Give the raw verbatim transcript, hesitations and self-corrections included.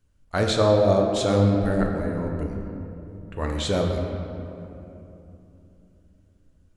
I saw out sound apparently open. twenty-seven.